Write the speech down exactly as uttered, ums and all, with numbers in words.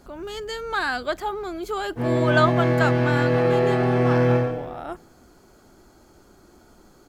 ก็ไม่ได้หมาก็ถ้ามึงช่วยกูแล้วมันกลับมาก็ไม่ได้